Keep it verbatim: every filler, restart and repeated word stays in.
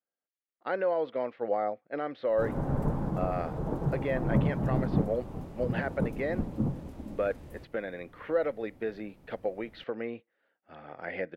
I know I was gone for a while, and I'm sorry. Uh, again, I can't promise it won't, won't happen again, but it's been an incredibly busy couple weeks for me. Uh, I had the